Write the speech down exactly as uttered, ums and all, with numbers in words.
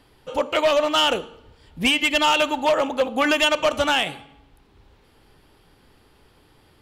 పుట్టగొగరున్నారు, వీధికి నాలుగు గుళ్ళు కనపడుతున్నాయి.